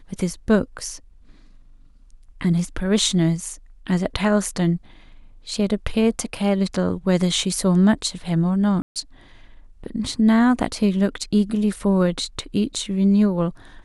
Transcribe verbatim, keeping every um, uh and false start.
with his books and his parishioners, as at Helston she had appeared to care little whether she saw much of him or not. But now that he looked eagerly forward to each renewal